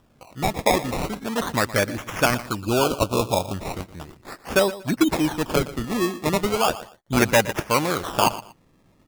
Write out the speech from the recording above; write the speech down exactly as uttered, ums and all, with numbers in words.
MathSpider's Fruit Number Smart Pad is designed for your ever-evolving fruit needs. So, you can choose what's right for you whenever you like. Need a bed that's firmer or soft?